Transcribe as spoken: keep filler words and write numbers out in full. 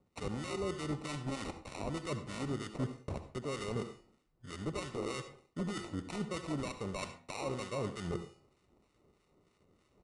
జన్మలో దొరుకుతుంది కానుక మీరు రుచి తప్పగా లేదు. ఎందుకంటే ఇది రుచి తక్కువ లేకుండా దారుణంగా ఉంటుంది.